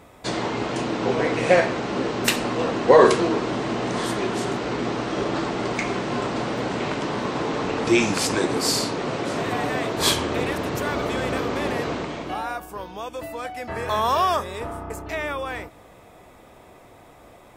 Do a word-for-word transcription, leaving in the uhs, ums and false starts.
Go make it happen. Word. These niggas. Live from motherfucking business. Uh-huh. It's Airway.